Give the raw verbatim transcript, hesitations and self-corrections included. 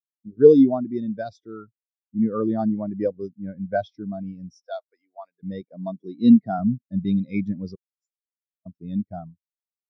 really you wanted to be an investor. You knew early on you wanted to be able to, you know, invest your money in stuff, but you wanted to make a monthly income, and being an agent was a monthly income.